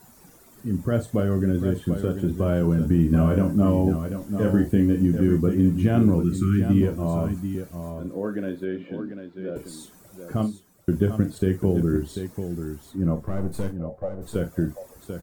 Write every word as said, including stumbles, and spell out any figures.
impressed by organizations impressed by such organizations as BioMB. Now, I don't know, now, I don't know everything that you do, but in general, this idea of an organization, organization that's, that's comes to different stakeholders, different stakeholders, you know, private sector, you know, private sector.